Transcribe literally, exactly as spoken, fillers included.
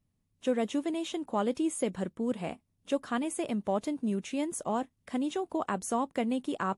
जो rejuvenation qualities से भरपूर है, जो खाने से इंपॉर्टेंट न्यूट्रिएंट्स और खनिजों को एब्जॉर्ब करने की आप